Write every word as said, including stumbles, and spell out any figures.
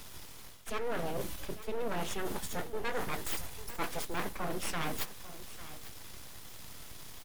Generally, continuation of certain developments, such as medical insurance,